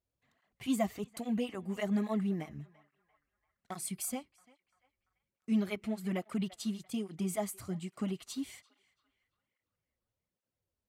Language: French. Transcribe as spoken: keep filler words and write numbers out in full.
puis a fait tomber le gouvernement lui-même. Un succès? Une réponse de la collectivité au désastre du collectif?